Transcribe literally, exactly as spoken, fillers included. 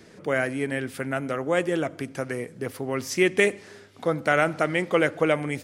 Pues allí en el Fernando Argüelles, en las pistas de, de fútbol siete, contarán también con la Escuela Municipal